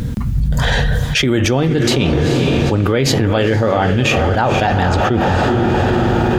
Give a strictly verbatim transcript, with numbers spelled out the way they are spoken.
She rejoined the team when Grace invited her on a mission without Batman's approval.